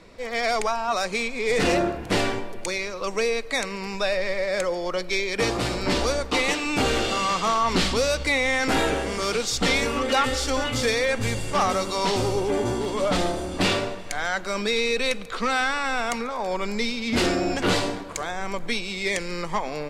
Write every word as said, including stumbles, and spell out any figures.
Yeah, while I hit it, well, I reckon that ought to get it working, uh-huh, working, but it's still got so terribly far to go. I committed crime, Lord, I need crime of being home.